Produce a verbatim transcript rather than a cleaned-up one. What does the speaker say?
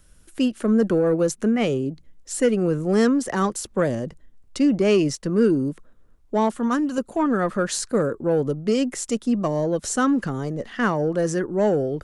Feet from the door was the maid, sitting with limbs outspread, too dazed to move, while from under the corner of her skirt rolled a big sticky ball of some kind that howled as it rolled.